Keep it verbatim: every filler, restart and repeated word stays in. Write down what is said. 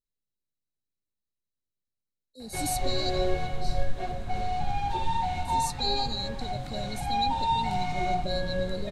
Si spera, si spera anche perché onestamente qui non mi trovo bene, mi voglio